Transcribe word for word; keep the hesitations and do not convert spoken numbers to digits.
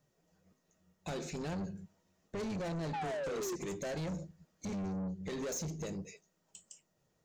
Al final, Pei gana el puesto de secretario y Lu el de asistente.